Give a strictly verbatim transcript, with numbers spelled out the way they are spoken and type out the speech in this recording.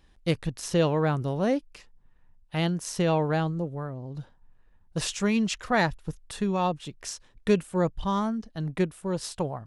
It could sail around the lake and sail around the world. A strange craft with two objects, good for a pond and good for a storm.